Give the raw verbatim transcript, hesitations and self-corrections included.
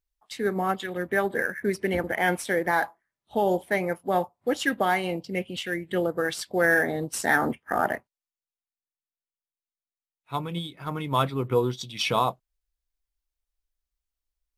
to a modular builder who's been able to answer that whole thing of, well, what's your buy-in to making sure you deliver a square and sound product? How many how many modular builders did you shop?